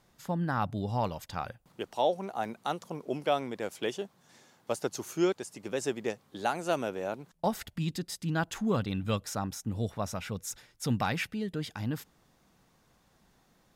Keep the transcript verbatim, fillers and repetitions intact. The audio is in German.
vom Nabu-Horlofftal. Wir brauchen einen anderen Umgang mit der Fläche, was dazu führt, dass die Gewässer wieder langsamer werden. Oft bietet die Natur den wirksamsten Hochwasserschutz, zum Beispiel durch eine